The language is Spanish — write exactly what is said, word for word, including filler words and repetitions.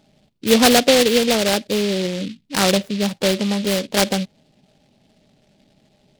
Y ojalá poder ir, la verdad, eh, ahora sí ya estoy como que tratando